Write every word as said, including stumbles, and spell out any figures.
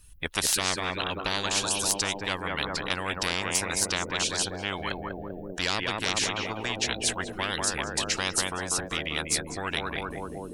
If the sovereign abolishes the state government and ordains and establishes a new one, the obligation of allegiance requires him to transfer his obedience accordingly.